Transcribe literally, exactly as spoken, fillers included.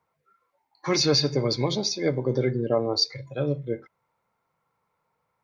Пользуясь этой возможностью, я благодарю Генерального секретаря за прекрасную работу.